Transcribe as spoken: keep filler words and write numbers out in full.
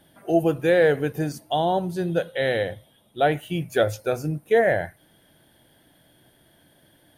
over there with his arms in the air like he just doesn't care.